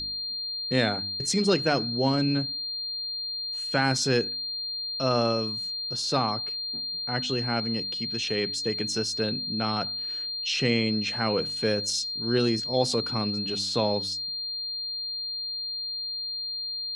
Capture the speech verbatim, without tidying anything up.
Yeah. It seems like that one facet of a sock, actually having it keep the shape, stay consistent, not change how it fits, really also comes and just solves